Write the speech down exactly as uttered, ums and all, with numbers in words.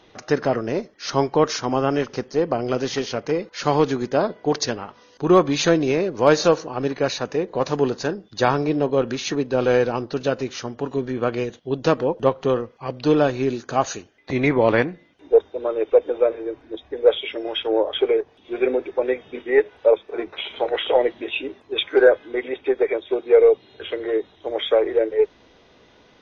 স্বার্থের কারণে সংকট সমাধানের ক্ষেত্রে বাংলাদেশের সাথে সহযোগিতা করছে না। পুরো বিষয় নিয়ে ভয়েস অফ আমেরিকার সাথে কথা বলেছেন জাহাঙ্গীরনগর বিশ্ববিদ্যালয়ের আন্তর্জাতিক সম্পর্ক বিভাগের অধ্যাপক ডক্টর আব্দুল্লাহিল কাফি। তিনি বলেন, বর্তমানে আপনারা জানেন মুসলিম রাষ্ট্রসমূহ আসলে যুদ্ধের মধ্যে অনেক বিভেদ, পারস্পরিক সমস্যা অনেক বেশি। বিশেষ করে মিডল ইস্টে দেখেন সৌদি আরব, এর সঙ্গে সমস্যা ইরানের,